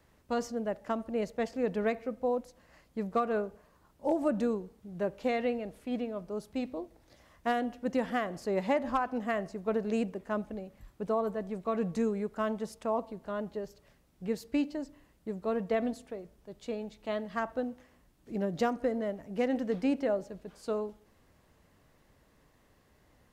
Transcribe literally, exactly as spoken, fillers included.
person in that company, especially your direct reports. You've got to overdo the caring and feeding of those people. And with your hands, so your head, heart, and hands, you've got to lead the company with all of that. You've got to do. You can't just talk. You can't just give speeches. You've got to demonstrate that change can happen. You know, jump in and get into the details if it's so